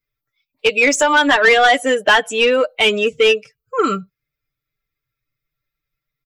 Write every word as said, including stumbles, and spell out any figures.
If you're someone that realizes that's you and you think, hmm,